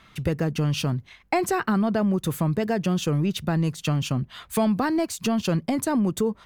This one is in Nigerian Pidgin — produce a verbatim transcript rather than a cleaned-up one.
Berger Junction. Enter another motor from Berger Junction reach Banex Junction. From Banex Junction, enter motor